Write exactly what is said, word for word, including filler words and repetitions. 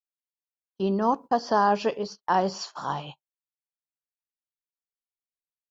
Die Nordpassage ist eisfrei.